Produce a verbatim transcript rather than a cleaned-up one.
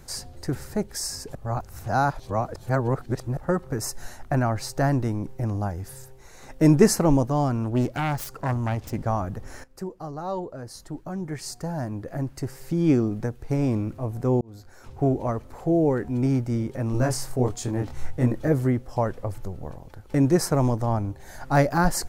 to fix purpose and our standing in life. In this Ramadan, we ask Almighty God to allow us to understand and to feel the pain of those who are poor, needy, and less fortunate in every part of the world. In this Ramadan, I ask